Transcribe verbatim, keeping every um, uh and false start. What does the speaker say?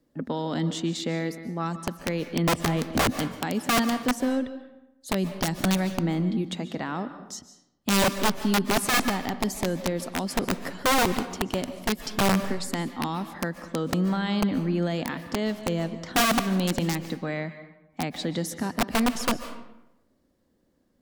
and she shares lots of great insight and advice in that episode, so I definitely recommend you check it out. And if you listen to that episode, there's also a code to get fifteen percent off her clothing line, Relay Active. They have tons of amazing activewear. I actually just got a pair of sweat.